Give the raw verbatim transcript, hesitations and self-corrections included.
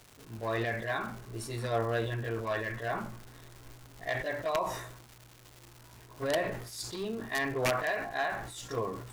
boiler drum. This is our horizontal boiler drum. At the top, where steam and water are stored.